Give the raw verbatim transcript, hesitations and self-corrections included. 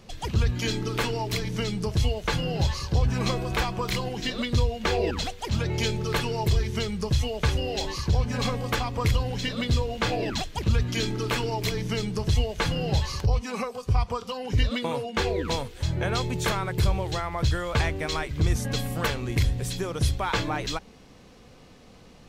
Licking the door, waving the four four. All you heard was Papa, don't hit me no more. Licking the door, waving the four four. All you heard was Papa, don't hit me no more. Licking the door, waving the four four. All you heard was Papa, don't hit me uh, no more. Uh, and don't be trying to come around my girl acting like Mister Friendly. It's still the spotlight. Like